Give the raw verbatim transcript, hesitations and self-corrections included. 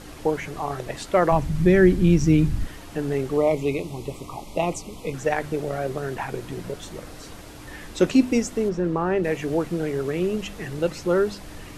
portion are. They start off very easy and then gradually get more difficult. That's exactly where I learned how to do lip slurs. So keep these things in mind as you're working on your range and lip slurs.